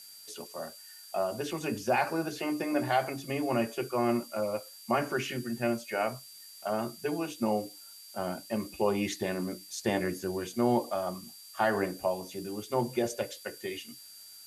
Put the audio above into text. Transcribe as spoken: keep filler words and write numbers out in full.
so far. Uh, this was exactly the same thing that happened to me when I took on uh, my first superintendent's job. Uh, there was no uh, employee standard, standards. There was no um, hiring policy. There was no guest expectation.